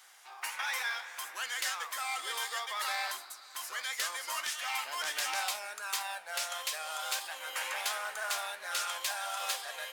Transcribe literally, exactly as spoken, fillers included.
When I get the car, when I get the car, when I get the money, car, money, car.